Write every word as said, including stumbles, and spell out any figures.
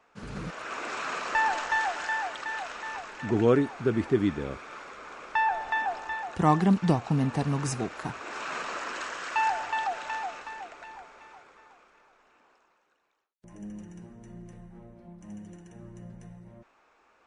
Govori da bih te video. Program dokumentarnog zvuka.